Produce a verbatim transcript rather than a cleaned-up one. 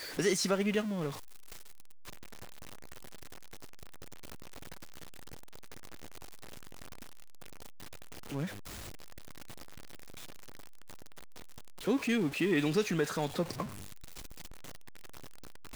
Vas-y, s'y va régulièrement alors. Ouais. Ok, ok, et donc ça tu le mettrais en top un.